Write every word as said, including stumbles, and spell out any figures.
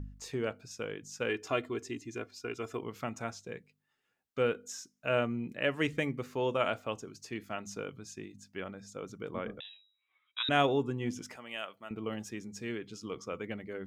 two episodes. So Taika Waititi's episodes I thought were fantastic. But um, everything before that, I felt it was too fan servicey, to be honest. I was a bit like... Now all the news that's coming out of Mandalorian Season two, it just looks like they're going to go